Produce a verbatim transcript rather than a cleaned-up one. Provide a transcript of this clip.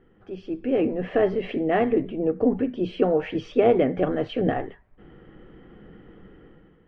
participer à une phase finale d'une compétition officielle internationale.